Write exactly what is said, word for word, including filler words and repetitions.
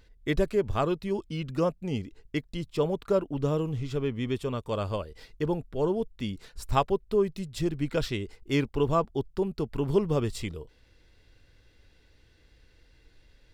এটাকে ভারতীয় ইট গাঁথনির একটি চমৎকার উদাহরণ হিসাবে বিবেচনা করা হয় এবং পরবর্তী স্থাপত্য ঐতিহ্যের বিকাশে এর প্রভাব অত্যন্ত প্রবলভাবে ছিল।